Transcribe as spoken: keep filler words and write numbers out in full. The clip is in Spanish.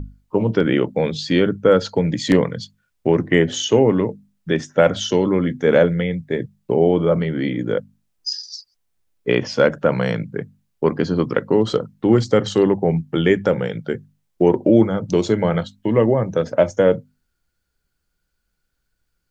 ¿cómo te digo? Con ciertas condiciones, porque solo, de estar solo literalmente toda mi vida, exactamente, porque esa es otra cosa, tú estar solo completamente por una, dos semanas, tú lo aguantas hasta